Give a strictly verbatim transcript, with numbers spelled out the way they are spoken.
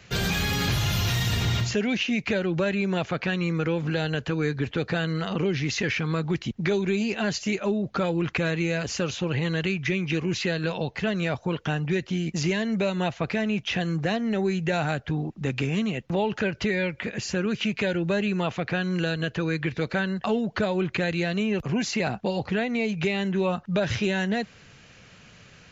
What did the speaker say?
سەرۆکی کاروباری مافەکانی مرۆڤ لە نەتەوە یەکگرتووەکان ڕۆژی سێشەممە گوتی گەورەی ئاستی ئەو کاولکاریە سەرسوڕهێنەرەی جەنگی رووسیا لە ئۆکرانیا خۆڵقاندوێتی زیان بە مافەکانی چەندانەوەی داهاتوو دەگەیەنێت. ڤۆڵکەر تێرک سەرۆکی کاروباری مافەکان لە نەتەوە یەکگرتووەکان ئەو کاولکاریانەی رووسیا بە ئۆکرانیای گەیاندووە بە خیانەت